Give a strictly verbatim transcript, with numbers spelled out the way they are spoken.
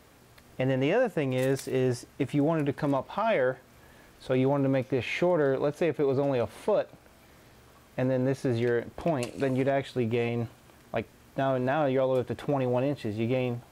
And then the other thing is, is if you wanted to come up higher, so you wanted to make this shorter, let's say if it was only a foot, and then this is your point, then you'd actually gain, like now, now you're all the way up to twenty-one inches. You gain